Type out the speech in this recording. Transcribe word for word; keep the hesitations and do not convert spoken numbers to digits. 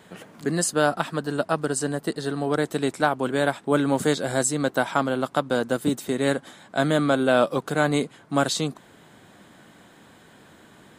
بالنسبة أحمد لأبرز النتائج المباريات اللي تلعبوا البارح والمفاجأة هزيمة حامل اللقب دافيد فيرير أمام الأوكراني مارشينكو.